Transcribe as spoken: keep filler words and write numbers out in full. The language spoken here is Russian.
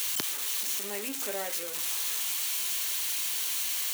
Остановить радио.